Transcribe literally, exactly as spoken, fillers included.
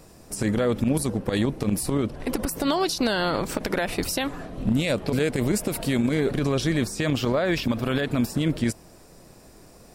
Играют музыку, поют, танцуют. Это постановочно фотографии все? Нет, для этой выставки мы предложили всем желающим отправлять нам снимки из